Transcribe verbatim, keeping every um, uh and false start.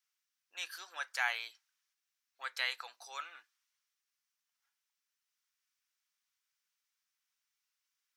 นี่คือหัวใจหัวใจของคน